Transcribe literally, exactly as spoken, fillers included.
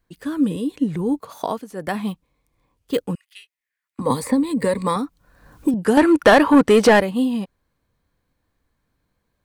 America में लोग खौफज़दा हैं कि उनके मौसम गर्मा गर्मतर होते जा रहे हैं।